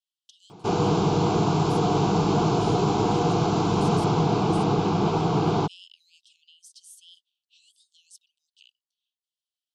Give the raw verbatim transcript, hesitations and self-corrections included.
area counties to see how the law's been working.